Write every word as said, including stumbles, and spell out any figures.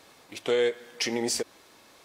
I to je, čini mi se,